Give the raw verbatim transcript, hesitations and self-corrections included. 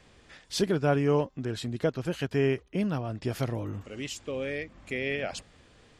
secretario del sindicato C G T en Navantia Ferrol. Previsto é que as